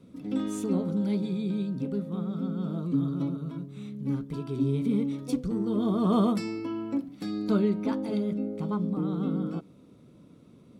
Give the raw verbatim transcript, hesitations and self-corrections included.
Словно и не бывало на пригреве тепло, только этого мало.